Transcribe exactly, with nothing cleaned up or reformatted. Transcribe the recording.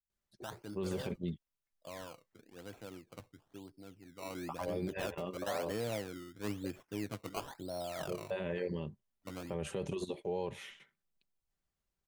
تحت رز الفراخ. خمين. اه يا باشا، الفراخ تستوي تنزل بقى البهارات عملناها بتاعتك كلها اه عليها، والرز يستوي تاكل احلى. عملناها يوما. كان كمان شوية رز حوار.